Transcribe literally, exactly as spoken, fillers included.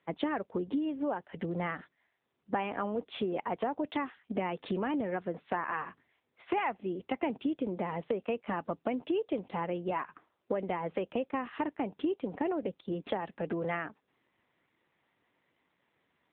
a jihar Kogi zuwa Kaduna. Bayan an wuce a Jakuta da kimanin rabin sa'a, sai a bi ta kan titin da zai kai ka babban titin tarayya wanda zai kai ka har kan titin Kano da ke jihar Kaduna.